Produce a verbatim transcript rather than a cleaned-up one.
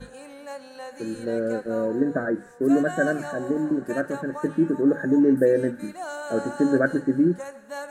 اللي انت عايزه. تقول له مثلا حلل لي، تبعت مثلا اكسل شيت وتقول له حلل لي البيانات دي، او تكتب له ابعت له سي في